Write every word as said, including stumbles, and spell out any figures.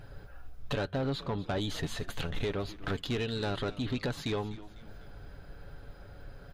Tratados con países extranjeros requieren la ratificación